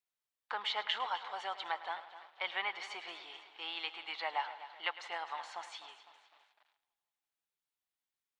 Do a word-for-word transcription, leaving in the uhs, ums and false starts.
Comme chaque jour à trois heures du matin, elle venait de s'éveiller et il était déjà là, l'observant sans ciller.